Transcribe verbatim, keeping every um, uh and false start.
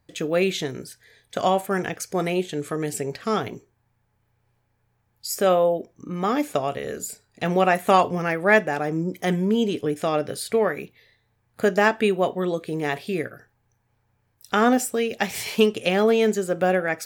situations to offer an explanation for missing time. So my thought is, and what I thought when I read that, I m- immediately thought of this story. Could that be what we're looking at here? Honestly, I think aliens is a better explanation